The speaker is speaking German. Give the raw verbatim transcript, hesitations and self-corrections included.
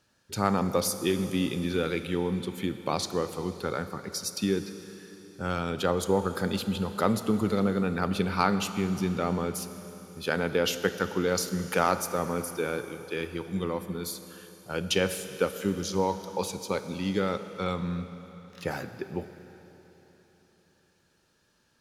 getan haben, dass irgendwie in dieser Region so viel Basketball-Verrücktheit einfach existiert. Äh, Jarvis Walker kann ich mich noch ganz dunkel daran erinnern, den habe ich in Hagen spielen sehen damals. Nicht einer der spektakulärsten Guards damals, der, der hier rumgelaufen ist. Äh, Jeff dafür gesorgt aus der zweiten Liga. Ähm, ja,